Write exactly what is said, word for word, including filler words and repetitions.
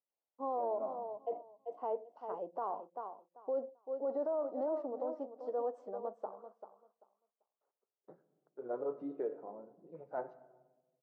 然后才才排到。我我我觉得没有什么东西值得我起那么早。只能都低血糖，用餐